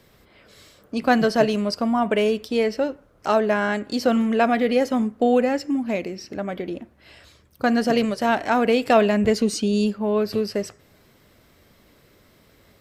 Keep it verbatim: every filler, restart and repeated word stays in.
Y cuando salimos como a break y eso, hablan, y son, la mayoría son puras mujeres, la mayoría. Cuando salimos a, a break hablan de sus hijos, sus